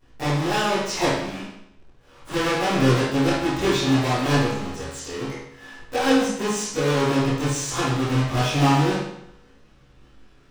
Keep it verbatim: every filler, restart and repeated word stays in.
And now tell me, for remember that the reputation of our magazine is at stake, does this story make a decided impression on you?